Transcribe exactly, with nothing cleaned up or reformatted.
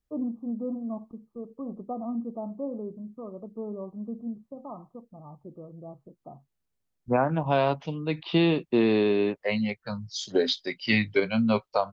Benim için dönüm noktası buydu. Ben önceden böyleydim, sonra da böyle oldum dediğim bir şey var mı? Çok merak ediyorum gerçekten. Yani hayatımdaki e, en yakın süreçteki dönüm noktam